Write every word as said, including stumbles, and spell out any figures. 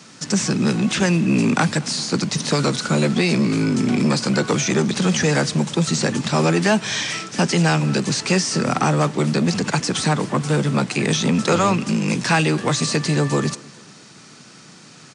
ჩვენ აქაც ცოტათი ვცხოვრობთ ქალები იმასთან დაკავშირებით, რომ ჩვენ რაც მოგწონს ის არის მთავარი და საწინააღმდეგო სქესს არ ვაკვირდებით და კაცებს არ უყვართ ბევრი მაკიაჟი, იმიტომ რომ ქალი უყვარს ისეთი როგორიც